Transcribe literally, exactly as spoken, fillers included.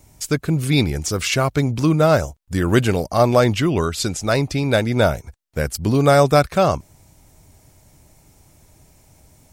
It's the convenience of shopping Blue Nile, the original online jeweler since nineteen ninety-nine. That's Blue Nile dot com.